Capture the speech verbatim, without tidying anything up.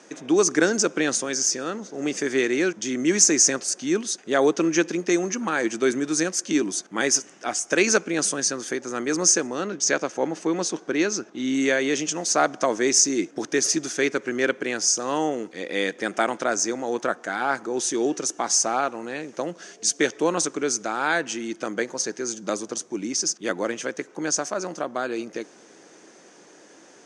Duas grandes apreensões esse ano, uma em fevereiro de mil e seiscentos quilos e a outra no dia trinta e um de maio de dois mil e duzentos quilos. Mas as três apreensões sendo feitas na mesma semana, de certa forma, foi uma surpresa e aí a gente não sabe, talvez, se por ter sido feita a primeira apreensão, é, é, tentaram trazer uma outra carga ou se outras passaram, né? Então, despertou a nossa curiosidade e também, com certeza, das outras polícias e agora a gente vai ter que começar a fazer um trabalho aí